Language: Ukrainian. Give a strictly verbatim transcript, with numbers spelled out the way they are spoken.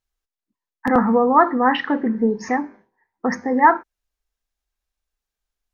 Рогволод важко підвівся, постояв